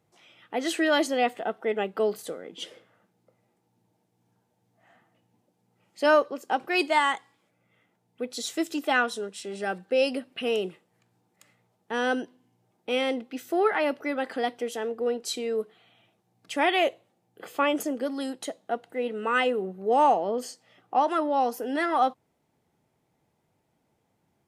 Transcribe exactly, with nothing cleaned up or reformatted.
I just realized that I have to upgrade my gold storage. So, let's upgrade that, which is fifty thousand, which is a big pain. Um, and before I upgrade my collectors, I'm going to try to find some good loot to upgrade my walls, all my walls, and then I'll upgrade